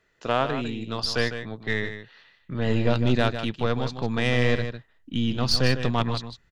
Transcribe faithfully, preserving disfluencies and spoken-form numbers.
entrar y no sé, como que me digas, mira, aquí podemos comer y no sé, tomarnos